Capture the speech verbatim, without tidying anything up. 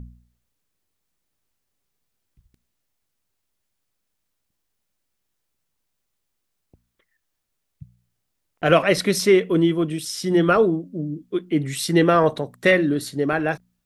Alors, est-ce que c'est au niveau du cinéma ou, ou et du cinéma en tant que tel, le cinéma, là,